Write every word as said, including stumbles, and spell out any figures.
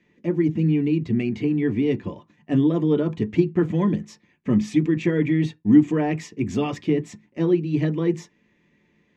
Everything you need to maintain your vehicle and level it up to peak performance, from superchargers, roof racks, exhaust kits, L E D headlights.